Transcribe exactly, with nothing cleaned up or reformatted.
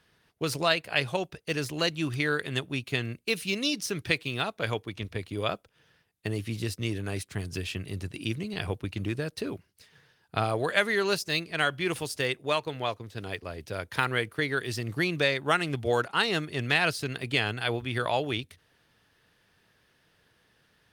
was like. I hope it has led you here and that we can, if you need some picking up, I hope we can pick you up. And if you just need a nice transition into the evening, I hope we can do that too. Uh, wherever you're listening in our beautiful state, welcome, welcome to Nightlight. Uh, Conrad Krieger is in Green Bay running the board. I am in Madison again. I will be here all week.